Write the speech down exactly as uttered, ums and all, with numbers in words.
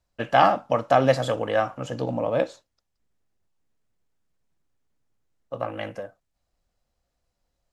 libertad por tal de esa seguridad. No sé tú cómo lo ves. Totalmente.